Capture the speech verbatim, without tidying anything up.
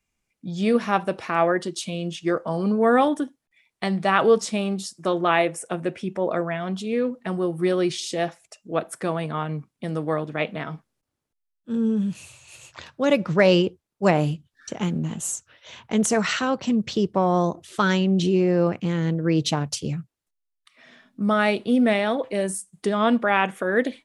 you have the power to change your own world, and that will change the lives of the people around you and will really shift what's going on in the world right now. Mm, what a great way to end this. And so how can people find you and reach out to you? My email is Dawn Bradford